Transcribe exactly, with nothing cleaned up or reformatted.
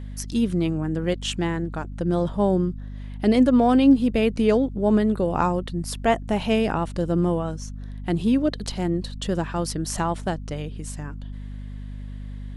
was evening when the rich man got the mill home, and in the morning he bade the old woman go out and spread the hay after the mowers, and he would attend to the house himself that day, he said.